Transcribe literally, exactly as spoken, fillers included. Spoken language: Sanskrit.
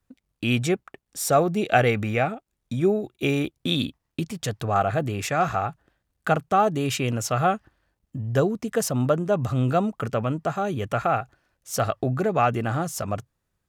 Egypt, Saudi Arabia, U A E इति चत्वारः देशाः कर्तादेशेन सह दौतिकसम्बन्धभङ्गं कृतवन्तः यतः सः उग्रवादिनः समर्थयति।